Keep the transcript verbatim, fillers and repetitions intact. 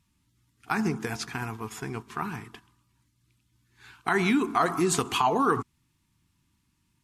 I think that's kind of a thing of pride. Are you, are, is the power of